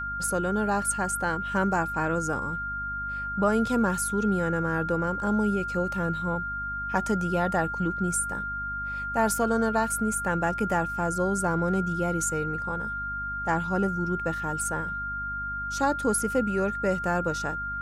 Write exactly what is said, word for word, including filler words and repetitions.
سالن رقص هستم هم بر فراز آن. با اینکه محصور میان مردمم اما یکه و تنهام. حتی دیگر در کلوب نیستم. در سالن رقص نیستم بلکه در فضا و زمان دیگری سیر میکنم. در حال ورود به خلسه‌ام. شاید توصیف بیورک بهتر باشد.